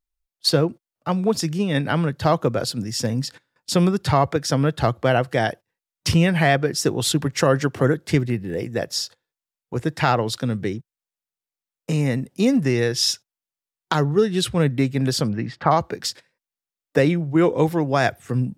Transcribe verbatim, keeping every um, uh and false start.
So I'm once again, I'm going to talk about some of these things. Some of the topics I'm going to talk about, I've got ten habits that will supercharge your productivity today. That's what the title is going to be. And in this, I really just want to dig into some of these topics. They will overlap from